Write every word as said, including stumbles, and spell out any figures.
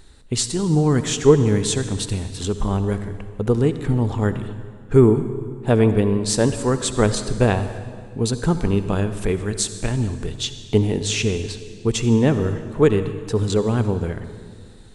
A still more extraordinary circumstance is upon record of the late Colonel Hardy, who, having been sent for express to Bath, was accompanied by a favorite spaniel bitch in his chaise, which he never quitted till his arrival there.